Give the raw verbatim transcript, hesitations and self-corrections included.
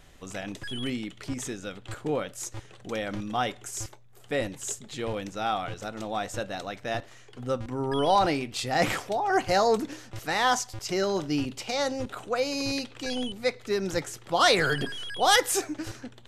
and three pieces of quartz where Mike's fence joins ours. I don't know why I said that like that. The brawny jaguar held fast till the ten quaking victims expired. What?